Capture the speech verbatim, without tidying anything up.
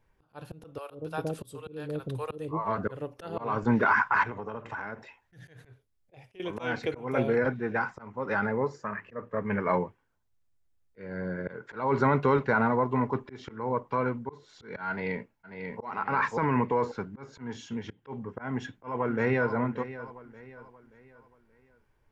عارف انت الدورات الدورات بتاعة بتاعت الفصول الفصول اللي هي اللي هي كانت كانت كورة دي؟ كورة دي. اه ده جربتها والله ولا؟ العظيم ده أح- احلى فترات في حياتي. احكي لي والله طيب عشان كده كده بقول لك انت. بجد دي احسن فتره. يعني بص انا احكي لك طب من الاول. آه، في الاول زي ما انت قلت يعني انا برضو ما كنتش اللي هو الطالب. بص يعني يعني هو انا انا احسن من المتوسط بس مش مش التوب فاهم. مش الطلبه اللي هي زي ما انت قلت